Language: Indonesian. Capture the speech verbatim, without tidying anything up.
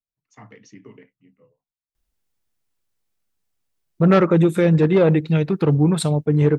sampai di situ deh gitu. Benar Kak Juven, jadi adiknya itu terbunuh sama penyihir